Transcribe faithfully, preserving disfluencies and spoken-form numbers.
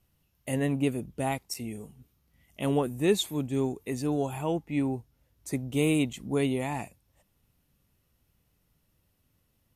and then give it back to you. And what this will do is it will help you to gauge where you're at.